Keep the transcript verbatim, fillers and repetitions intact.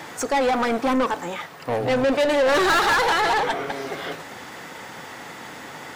Suka ya main piano katanya. Oh. Ya, main piano juga.